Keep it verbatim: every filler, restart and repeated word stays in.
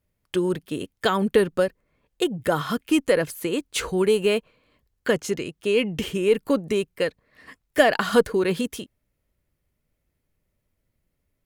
Tour کے counter پر ایک گاہک کی طرف سے چھوڑے گئے کچرے کے ڈھیر کو دیکھ کر کراہت ہو رہی تھی۔